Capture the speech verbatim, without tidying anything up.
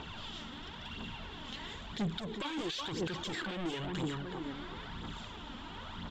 Ты тупая, что в таких моментах?